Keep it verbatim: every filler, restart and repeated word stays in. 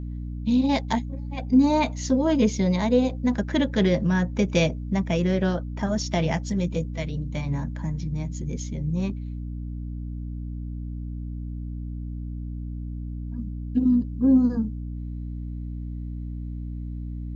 えー、あれね、すごいですよね。あれ、なんかくるくる回ってて、なんかいろいろ倒したり集めてったりみたいな感じのやつですよね。うん、うん、うん。